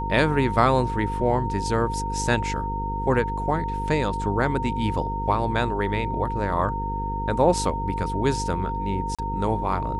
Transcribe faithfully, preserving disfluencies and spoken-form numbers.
Every violent reform deserves censure, for it quite fails to remedy evil while men remain what they are, and also because wisdom needs no violence.